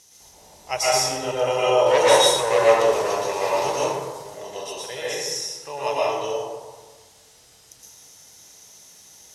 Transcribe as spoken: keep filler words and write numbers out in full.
Assina però rosso, provando, provando, provando. uno, due, tre, provando.